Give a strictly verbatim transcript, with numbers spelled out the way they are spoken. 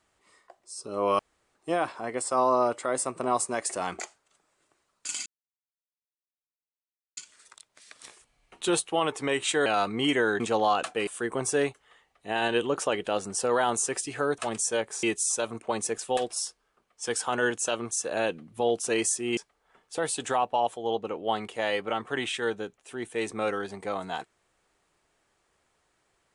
So, uh, yeah, I guess I'll uh, try something else next time. Just wanted to make sure uh, meter change a lot base frequency, and it looks like it doesn't. So around sixty hertz, zero point six, it's seven point six volts, six hundred, seven volts A C. Starts to drop off a little bit at one K, but I'm pretty sure that three-phase motor isn't going that.